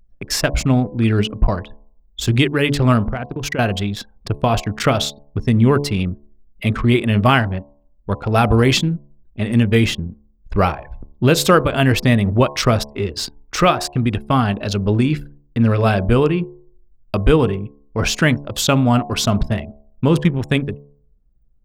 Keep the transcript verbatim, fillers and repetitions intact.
exceptional leaders apart. So get ready to learn practical strategies to foster trust within your team and create an environment where collaboration and innovation thrive. Let's start by understanding what trust is. Trust can be defined as a belief in the reliability, ability, or strength of someone or something. Most people think that